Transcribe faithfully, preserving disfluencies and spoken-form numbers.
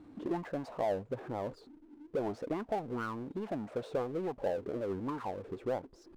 The entrance hall of the house, there was ample ground even for Sir Leopold in the remodel of his robes.